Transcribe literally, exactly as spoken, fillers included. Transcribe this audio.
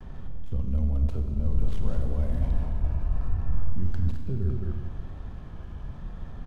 so no one took notice right away. You considered